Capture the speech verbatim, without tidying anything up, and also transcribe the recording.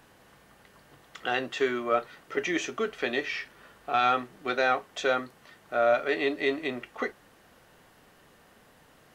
and to uh, produce a good finish um, without um, uh, in, in, in quick